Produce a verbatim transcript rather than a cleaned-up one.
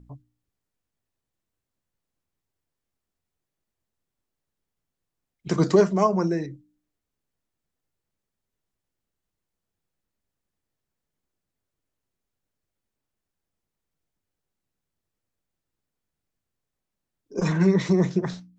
انت كنت واقف معاهم ولا ايه؟